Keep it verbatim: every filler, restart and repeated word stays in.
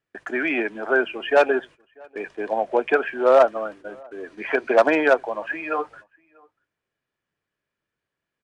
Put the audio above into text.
escribí en mis redes sociales, este, como cualquier ciudadano, en, este, mi gente amiga, conocidos,